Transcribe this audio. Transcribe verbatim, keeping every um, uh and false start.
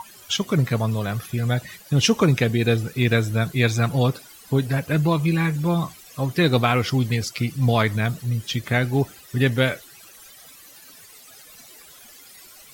sokkal inkább a Nolan filmek, én sokkal inkább érez, érezdem, érzem ott, hogy de hát ebben a világban, ahol tényleg a város úgy néz ki majdnem, mint Chicago, hogy ebbe